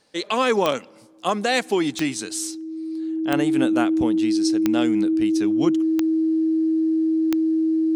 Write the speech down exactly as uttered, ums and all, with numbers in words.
I won't. I'm there for you, Jesus. And even at that point, Jesus had known that Peter would